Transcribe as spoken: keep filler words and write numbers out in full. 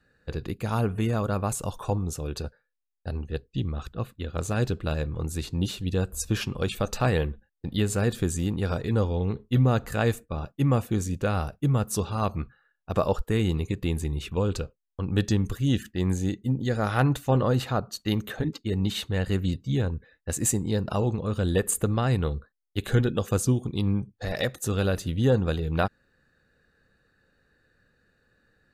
egal wer oder was auch kommen sollte, dann wird die Macht auf ihrer Seite bleiben und sich nicht wieder zwischen euch verteilen. Denn ihr seid für sie in ihrer Erinnerung immer greifbar, immer für sie da, immer zu haben, aber auch derjenige, den sie nicht wollte. Und mit dem Brief, den sie in ihrer Hand von euch hat, den könnt ihr nicht mehr revidieren. Das ist in ihren Augen eure letzte Meinung. Ihr könntet noch versuchen, ihn per App zu relativieren, weil ihr im Nachhinein